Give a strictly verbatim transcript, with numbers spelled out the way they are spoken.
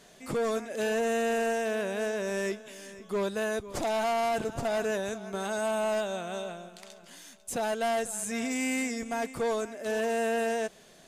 کن ای گل پرپر من، تلذی مکن ای